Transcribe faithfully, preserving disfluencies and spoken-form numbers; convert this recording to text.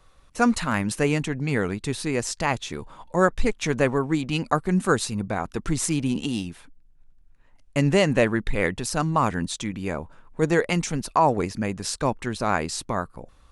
Sometimes they entered merely to see a statue or a picture they were reading or conversing about the preceding eve. And then they repaired to some modern studio, where their entrance always made the sculptor's eyes sparkle.